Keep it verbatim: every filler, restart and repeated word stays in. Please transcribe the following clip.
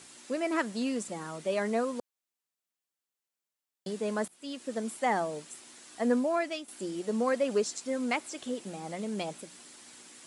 Women have views now. They are no longer. They must see for themselves. And the more they see, the more they wish to domesticate man and emancipate.